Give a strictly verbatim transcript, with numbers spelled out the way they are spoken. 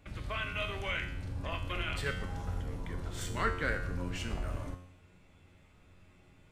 To find another way. Off and out. Typical. Don't give the smart guy a promotion. No.